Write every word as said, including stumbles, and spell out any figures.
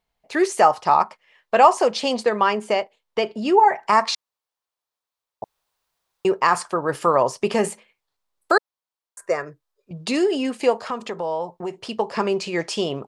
through self-talk, but also change their mindset that you are actually, you ask for referrals. Because first ask them, do you feel comfortable with people coming to your team?